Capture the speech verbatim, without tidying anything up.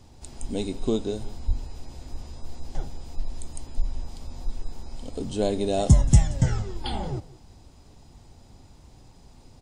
make it quicker, I'll drag it out.